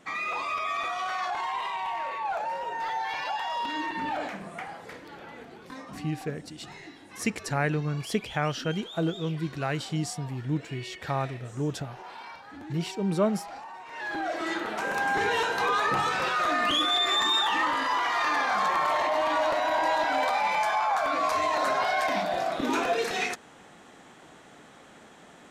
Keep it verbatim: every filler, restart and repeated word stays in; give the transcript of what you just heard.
Vielfältig. Zig Teilungen, zig Herrscher, die alle irgendwie gleich hießen wie Ludwig, Karl oder Lothar. Nicht umsonst